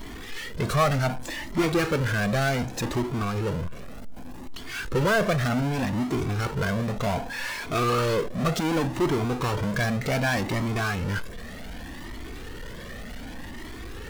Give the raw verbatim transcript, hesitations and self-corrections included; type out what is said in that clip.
อีกข้อนะครับแยกแยะปัญหาได้จะทุกข์น้อยลงผมว่าปัญหามันมีหลายมิตินะครับหลายองค์ประกอบเอ่อเมื่อกี้เราพูดถึงองค์ประกอบของการแก้ได้แก้ไม่ได้นะ